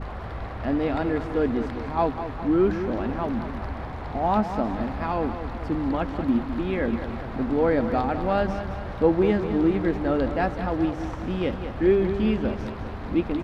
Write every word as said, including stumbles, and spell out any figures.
And they understood just how crucial and how awesome and how too much to be feared the glory of God was. But we as believers know that that's how we see it through Jesus. We can